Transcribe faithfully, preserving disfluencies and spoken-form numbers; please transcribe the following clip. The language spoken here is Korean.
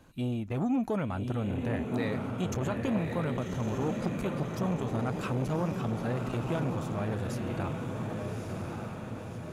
이 내부 문건을 만들었는데 네. 이 조작된 문건을 바탕으로 국회 국정조사나 감사원 감사에 대비하는 것으로 알려졌습니다.